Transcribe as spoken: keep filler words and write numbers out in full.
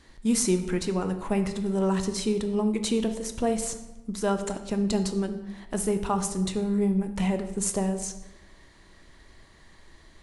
You seem pretty well acquainted with the latitude and longitude of this place, observed that young gentleman, as they passed into a room at the head of the stairs.